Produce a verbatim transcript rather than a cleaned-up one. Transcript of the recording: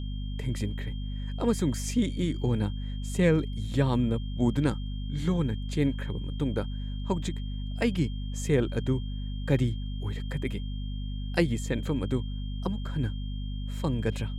ꯊꯤꯡꯖꯤꯟꯈ꯭ꯔꯦ ꯑꯃꯁꯨꯡ ꯁꯤ ꯏ ꯑꯣ ꯅ ꯁꯦꯜ ꯌꯥꯝꯅ ꯄꯨꯗꯨꯅ ꯂꯣꯟꯅ ꯆꯦꯟꯈ꯭ꯔꯕ ꯃꯇꯨꯡꯗ ꯍꯧꯖꯤꯛ ꯑꯩꯒꯤ ꯁꯦꯜ ꯑꯗꯨ ꯀꯔꯤ ꯑꯣꯏꯔꯛꯀꯗꯒꯦ? ꯑꯩꯒꯤ ꯁꯦꯟꯐꯝ ꯑꯗꯨ ꯑꯃꯨꯛ ꯍꯟꯅ ꯐꯪꯒꯗ꯭ꯔꯥ?